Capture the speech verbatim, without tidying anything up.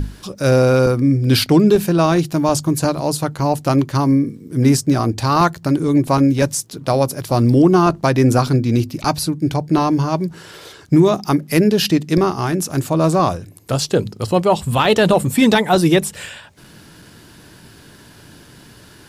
äh, eine Stunde vielleicht, dann war das Konzert ausverkauft, dann kam im nächsten Jahr ein Tag, dann irgendwann, jetzt dauert es etwa einen Monat bei den Sachen, die nicht die absoluten Top-Namen haben. Nur am Ende steht immer eins, ein voller Saal. Das stimmt. Das wollen wir auch weiterhin hoffen. Vielen Dank also jetzt